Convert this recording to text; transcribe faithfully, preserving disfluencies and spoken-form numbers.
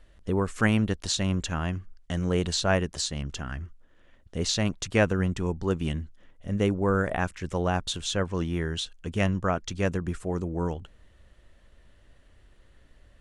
They were framed at the same time and laid aside at the same time. They sank together into oblivion, and they were, after the lapse of several years, again brought together before the world.